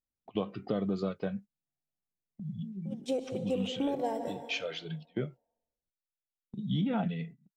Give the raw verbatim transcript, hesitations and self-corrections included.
Kulaklıklarda zaten uzun süre şarjları gidiyor. İyi yani.